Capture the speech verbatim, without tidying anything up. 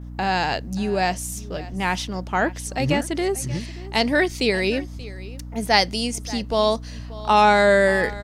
uh, U S like national parks, I guess it is. And her theory is that these people are